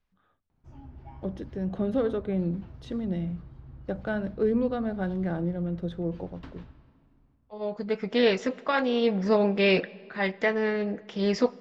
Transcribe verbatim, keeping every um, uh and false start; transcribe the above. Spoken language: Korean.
어쨌든 건설적인 취미네. 약간 의무감에 가는 게 아니라면 더 좋을 것 같고. 어, 근데 그게 습관이 무서운 게 갈 때는 계속